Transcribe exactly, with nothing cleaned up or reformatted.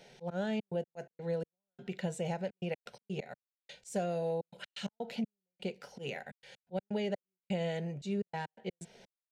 align with what they really want because they haven't made it clear. So how can you make it clear? One way that you can do that is